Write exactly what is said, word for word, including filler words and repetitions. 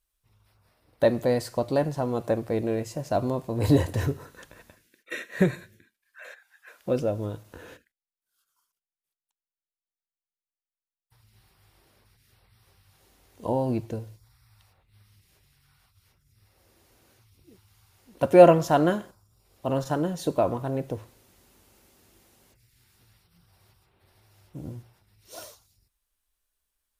Tempe Scotland sama tempe Indonesia sama apa beda tuh? Oh sama. Oh gitu. Tapi orang sana, orang sana suka makan itu.